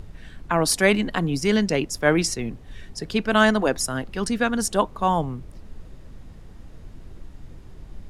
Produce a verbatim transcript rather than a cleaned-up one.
Our Australian and New Zealand dates very soon, so keep an eye on the website, guilty feminist dot com.